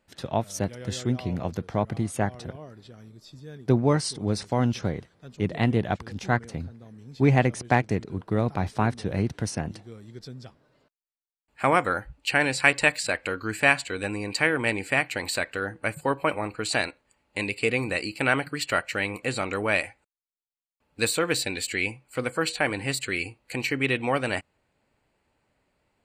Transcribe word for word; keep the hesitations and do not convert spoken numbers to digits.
to offset the shrinking of the property sector. The worst was foreign trade. It ended up contracting. We had expected it would grow by five to eight percent. However, China's high-tech sector grew faster than the entire manufacturing sector by four point one percent, indicating that economic restructuring is underway. The service industry, for the first time in history, contributed more than a